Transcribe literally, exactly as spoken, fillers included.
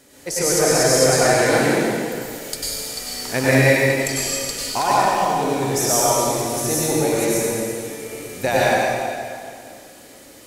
So it's and then I come to this song for the simple reason that